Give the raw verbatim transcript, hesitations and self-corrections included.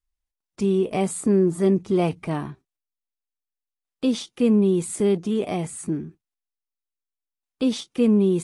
Die Essen sind lecker. Ich genieße die Essen. Ich genieße